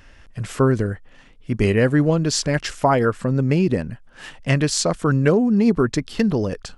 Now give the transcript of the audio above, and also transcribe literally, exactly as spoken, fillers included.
And further, he bade every one to snatch fire from the maiden, and to suffer no neighbor to kindle it,